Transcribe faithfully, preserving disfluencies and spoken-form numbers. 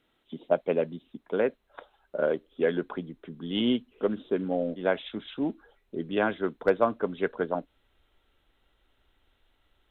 qui s'appelle La Bicyclette, euh, qui a le prix du public. Comme c'est mon village chouchou, eh bien, je le présente comme j'ai présenté